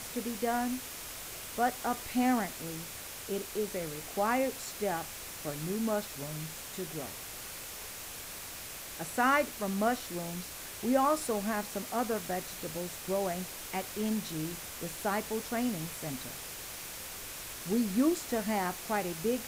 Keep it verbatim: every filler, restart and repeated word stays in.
to be done, but apparently it is a required step for new mushrooms to grow. Aside from mushrooms, we also have some other vegetables growing at N G Disciple Training Center. We used to have quite a big